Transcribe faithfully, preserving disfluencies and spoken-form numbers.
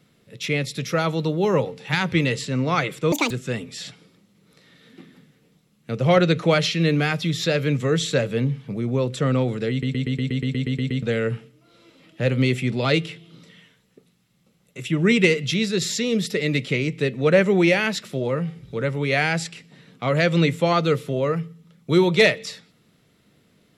a chance to travel the world, happiness in life, those kinds of things. Now, at the heart of the question in Matthew seven, verse seven, and we will turn over there. You can there ahead of me if you'd like. If you read it, Jesus seems to indicate that whatever we ask for, whatever we ask our Heavenly Father for, we will get.